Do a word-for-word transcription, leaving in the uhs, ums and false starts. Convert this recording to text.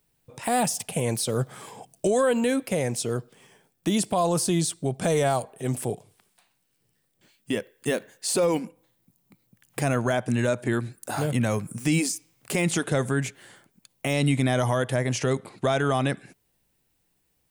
past cancer or a new cancer, these policies will pay out in full. Yep, yep. So kind of wrapping it up here, yeah. you know, these cancer coverage, and you can add a heart attack and stroke rider on it.